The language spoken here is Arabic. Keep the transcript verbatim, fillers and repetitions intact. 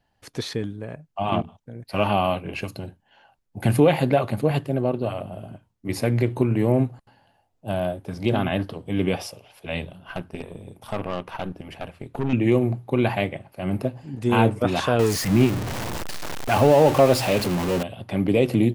شفتش ال اه بصراحة شفت. وكان في واحد، لا وكان في واحد تاني برضه آه، بيسجل كل يوم آه، تسجيل عن عيلته، ايه اللي بيحصل في العيلة، حد اتخرج، حد مش عارف ايه، كل يوم كل حاجة، فاهم انت؟ دي قعد وحشة لح- أوي. سنين. لا هو هو كرس حياته الموضوع ده، كان بداية اليوتيوب